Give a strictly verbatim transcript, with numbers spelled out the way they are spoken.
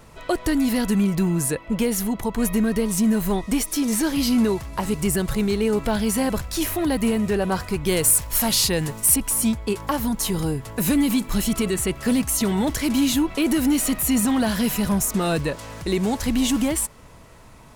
Automne-hiver deux mille douze, Guess vous propose des modèles innovants, des styles originaux, avec des imprimés léopard et zèbre qui font l'A D N de la marque Guess. Fashion, sexy et aventureux. Venez vite profiter de cette collection montres et bijoux et devenez cette saison la référence mode. Les montres et bijoux Guess